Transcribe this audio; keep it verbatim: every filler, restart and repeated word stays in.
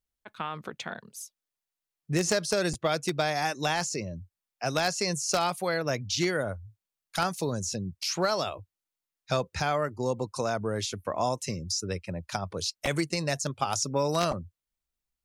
dot com for terms. This episode is brought to you by Atlassian. Atlassian software like Jira, Confluence, and Trello help power global collaboration for all teams so they can accomplish everything that's impossible alone.